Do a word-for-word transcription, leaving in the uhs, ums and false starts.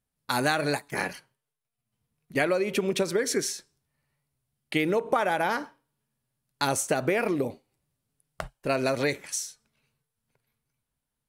a dar la cara. Ya lo ha dicho muchas veces, que no parará hasta verlo tras las rejas.